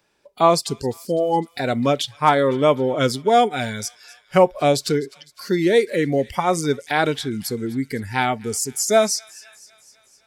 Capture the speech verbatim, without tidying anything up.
us to perform at a much higher level, as well as help us to create a more positive attitude so that we can have the success